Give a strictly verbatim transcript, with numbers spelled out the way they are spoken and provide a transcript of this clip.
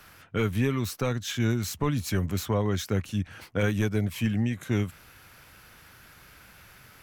wielu starć z policją. Wysłałeś taki jeden filmik.